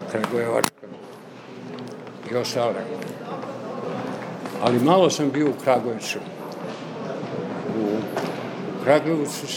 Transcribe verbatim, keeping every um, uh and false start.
Rekao je ovako, i ostale. Ali malo sam bio u Kragujevcu. U Kragujevcu